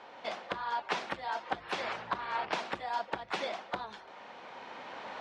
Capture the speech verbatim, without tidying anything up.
I put it, I put it, I put it, I put it, uh.